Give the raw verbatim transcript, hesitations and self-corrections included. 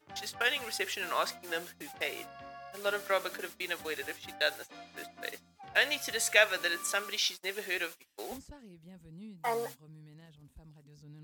She's phoning reception and asking them who paid. A lot of drama could have been avoided if she'd done this in the first place. Only to discover that it's somebody she's never heard of before. Bonsoir et bienvenue dans le remue-ménage en femme Radio Zone